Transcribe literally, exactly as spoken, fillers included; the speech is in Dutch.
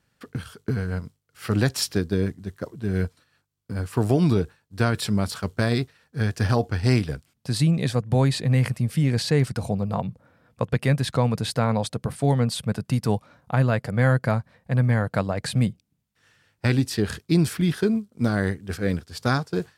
uh, verletste, de, de, de uh, verwonde Duitse maatschappij uh, te helpen helen. Te zien is wat Beuys in negentien vierenzeventig ondernam. Wat bekend is komen te staan als de performance met de titel I Like America and America Likes Me. Hij liet zich invliegen naar de Verenigde Staten